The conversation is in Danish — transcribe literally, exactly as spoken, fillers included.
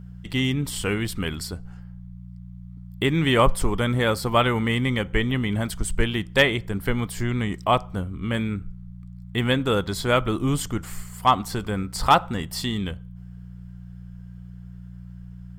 Igen servicemeldelse. Inden vi optog den her, så var det jo meningen, at Benjamin han skulle spille i dag, den femogtyvende ottende Men eventet er desværre blevet udskudt frem til den trettende i tiende